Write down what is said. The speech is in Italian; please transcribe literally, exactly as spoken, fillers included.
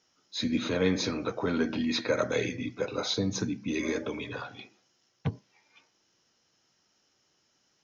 Si differenziano da quelle degli scarabeidi per l'assenza di pieghe addominali.